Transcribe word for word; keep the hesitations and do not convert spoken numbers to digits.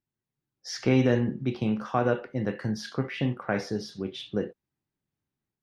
Skadon became caught up in the conscription crisis which split.